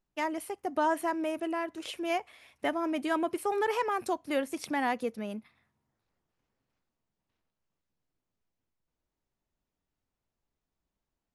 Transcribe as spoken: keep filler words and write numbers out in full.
Yerlesek de bazen meyveler düşmeye devam ediyor ama biz onları hemen topluyoruz, hiç merak etmeyin.